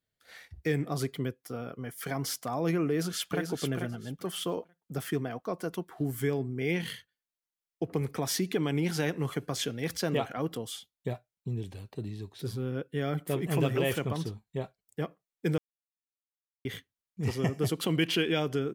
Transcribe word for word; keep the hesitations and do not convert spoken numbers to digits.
En als ik met, uh, met Franstalige lezers sprak lezers op een evenement sprak. of zo, dat viel mij ook altijd op hoeveel meer op een klassieke manier zij nog gepassioneerd zijn ja. door auto's. Ja, inderdaad, dat is ook zo. Dus, uh, ja, ik, dat, ik vond het heel frappant. Ja. Ja, en dat, dat, is, uh, dat is ook zo'n beetje ja, de,